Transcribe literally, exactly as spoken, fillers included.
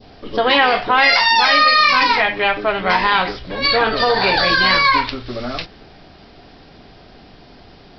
So we have a private contractor out front of our house doing toll gate right now.